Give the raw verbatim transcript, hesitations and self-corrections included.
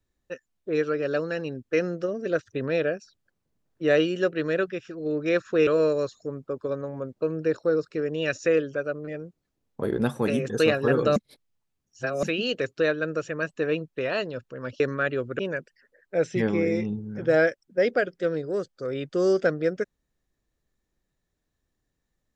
eh, regalé una Nintendo de las primeras. Y ahí lo primero que jugué fue dos, junto con un montón de juegos que venía Zelda también. Oye, una Te joyita estoy esos hablando, o juegos. sea, sí, te estoy hablando hace más de veinte años, pues imagínate Mario Bros. Imagínate. Así Qué que bueno. de, de ahí partió mi gusto. Y tú también te...